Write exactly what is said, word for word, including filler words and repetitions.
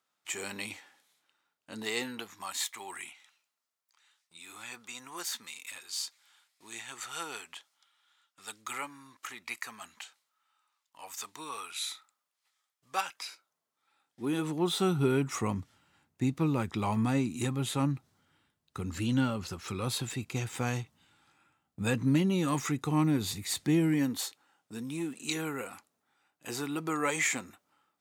journey and the end of my story. You have been with me as we have heard the grim predicament of the Boers. But we have also heard from people like Lamey Eberson, convener of the Philosophy Cafe, that many Afrikaners experience the new era as a liberation